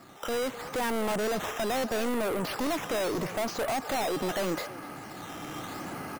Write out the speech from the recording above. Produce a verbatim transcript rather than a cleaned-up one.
Prøvestjernen måtte ellers forlade banen med en skulderskade i det første opgør i den rent